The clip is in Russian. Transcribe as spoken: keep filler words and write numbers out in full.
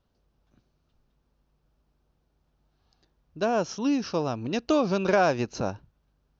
Да слышала, мне тоже нравится.